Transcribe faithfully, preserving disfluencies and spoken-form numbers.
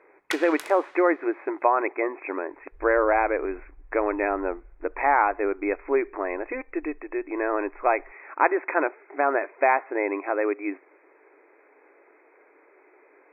because they would tell stories with symphonic instruments. If Brer Rabbit was going down the, the path, it would be a flute playing, you know, and it's like, I just kind of found that fascinating how they would use